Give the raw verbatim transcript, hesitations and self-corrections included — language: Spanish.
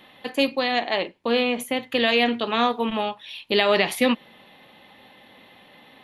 ¿cachai? Puede, eh, puede ser que lo hayan tomado como elaboración.